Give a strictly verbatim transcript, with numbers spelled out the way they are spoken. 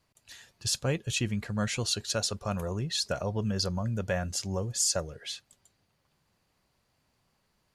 Despite achieving commercial success upon release, the album is among the band's lowest sellers.